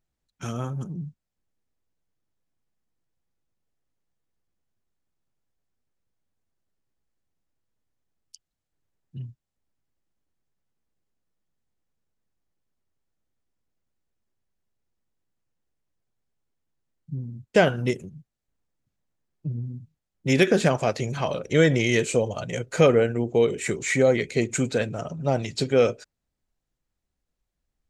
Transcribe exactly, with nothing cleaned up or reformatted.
啊，嗯嗯，但你嗯，你这个想法挺好的，因为你也说嘛，你的客人如果有需要，也可以住在那，那你这个